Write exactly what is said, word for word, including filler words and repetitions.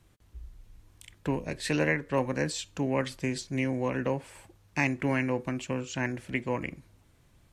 To accelerate progress towards this new world of end-to-end open source and free coding.